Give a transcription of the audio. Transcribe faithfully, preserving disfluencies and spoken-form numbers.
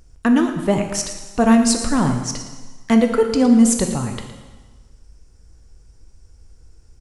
I'm not vexed, but I'm surprised, and a good deal mystified.